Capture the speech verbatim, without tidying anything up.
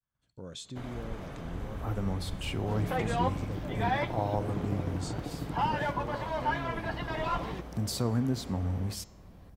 or a studio like in New York are the most joyful in all of the universes. And so in this moment we